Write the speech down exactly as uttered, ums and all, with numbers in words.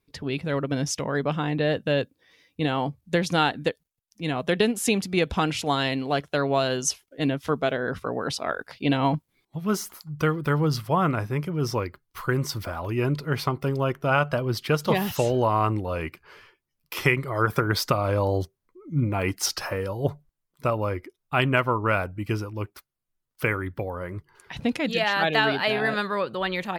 to week, there would have been a story behind it that, you know, there's not, that, you know, there didn't seem to be a punchline like there was in a For Better, For Worse arc, you know? What was there? There was one, I think it was like Prince Valiant or something like that. That was just a yes. full on like King Arthur style Knight's Tale that like I never read because it looked very boring. I think I did yeah, try to that, read that. I remember what the one you're talking